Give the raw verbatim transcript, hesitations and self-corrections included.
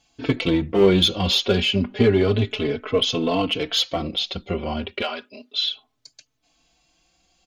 Typically, buoys are stationed periodically across a large expanse to provide guidance.